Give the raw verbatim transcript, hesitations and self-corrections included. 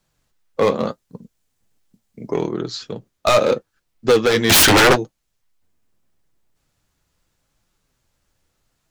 Oh, nunca vou ver esse filme. Ah, da Danish Girl.